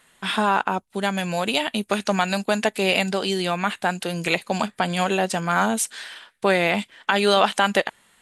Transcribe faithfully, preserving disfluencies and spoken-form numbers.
ajá, a pura memoria y pues tomando en cuenta que en dos idiomas, tanto inglés como español, las llamadas, pues ayuda bastante.